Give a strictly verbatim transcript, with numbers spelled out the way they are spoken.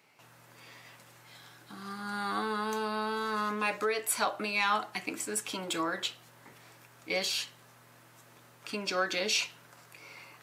Um, my Brits help me out. I think this is King George-ish. King George-ish.